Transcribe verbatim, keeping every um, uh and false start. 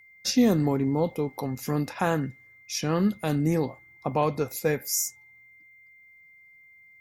She and Morimoto confront Han, Sean and Neela about the thefts.